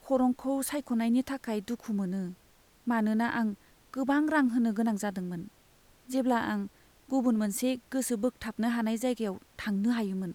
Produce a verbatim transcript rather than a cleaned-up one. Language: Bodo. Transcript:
खरंखौ सायख'नायनि थाखाय दुखु मोनो, मानोना आं गोबां रां होनो गोनां जादोंमोन, जेब्ला आं गुबुन मोनसे गोसो बोगथाबनो हानाय जायगायाव थांनो हायोमोन।